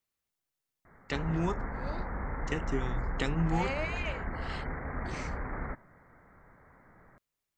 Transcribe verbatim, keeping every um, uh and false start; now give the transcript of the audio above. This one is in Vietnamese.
Trắng muốt. Chết chưa? Trắng muốt.